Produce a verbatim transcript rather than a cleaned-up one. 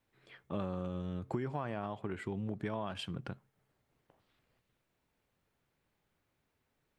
呃，规划呀，或者说目标啊什么的。